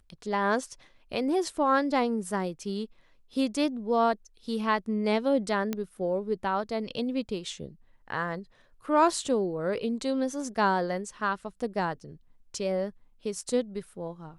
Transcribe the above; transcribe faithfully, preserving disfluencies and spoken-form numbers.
At last, in his fond anxiety, he did what he had never done before without an invitation, and crossed over into Missus Garland's half of the garden, till he stood before her.